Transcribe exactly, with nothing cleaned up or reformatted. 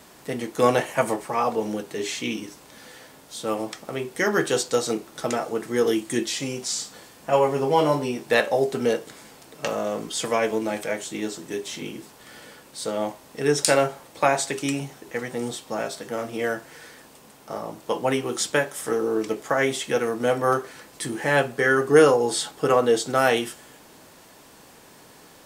then you're going to have a problem with this sheath. So, I mean, Gerber just doesn't come out with really good sheaths. However, the one on the that Ultimate um, survival knife actually is a good sheath. So, it is kind of plasticky. Everything's plastic on here. Um, but what do you expect for the price? You got to remember to have Bear Grylls put on this knife.